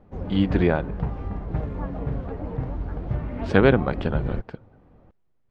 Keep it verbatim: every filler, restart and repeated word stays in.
İyidir yani. Severim ben Kenan karakteri.